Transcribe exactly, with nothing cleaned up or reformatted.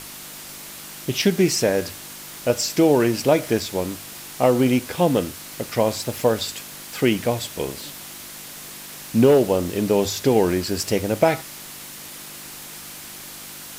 It should be said that stories like this one are really common across the first three Gospels. No one in those stories is taken aback.